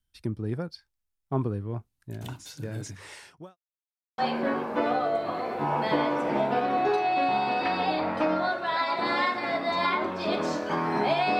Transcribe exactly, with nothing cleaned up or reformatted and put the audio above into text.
If you can believe it. Unbelievable. Yeah. Absolutely. Yes. Well.